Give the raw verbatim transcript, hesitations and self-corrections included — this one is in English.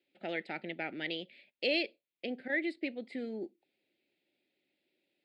color talking about money, it encourages people to